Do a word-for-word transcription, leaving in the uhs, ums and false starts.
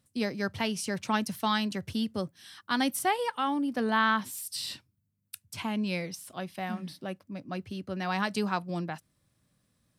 your your place. You're trying to find your people. And I'd say only the last ten years I found mm. like my, my people. Now I do have one best